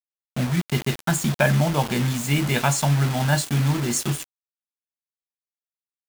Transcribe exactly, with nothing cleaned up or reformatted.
Son but était principalement d'organiser des rassemblements nationaux des sociologues.